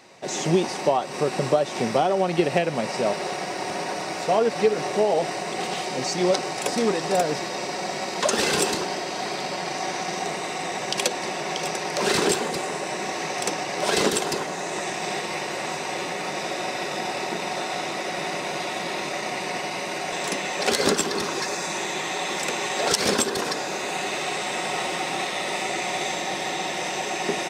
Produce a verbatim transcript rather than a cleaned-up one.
a sweet spot for combustion, but I don't want to get ahead of myself. So I'll just give it a pull and see what see what it does.